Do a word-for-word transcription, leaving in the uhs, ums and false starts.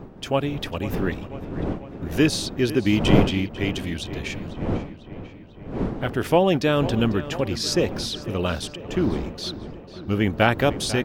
twenty twenty-three. This is the B G G Page Views edition. After falling down to number twenty-six for the last two weeks, moving back up six